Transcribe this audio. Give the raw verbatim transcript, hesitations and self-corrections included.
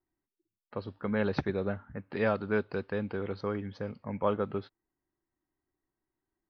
Tasub ka meeles pidada, et heade töötajate enda juures hoidmisel on palgatõus